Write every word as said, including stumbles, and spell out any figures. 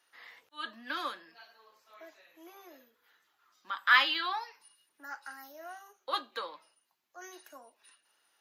Good noon. Good noon. Maayong. Maayong. Udto. Udto.